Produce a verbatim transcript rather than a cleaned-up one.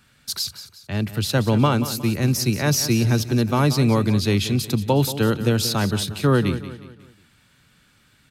And for several months, the N C S C has been advising organizations to bolster their cybersecurity.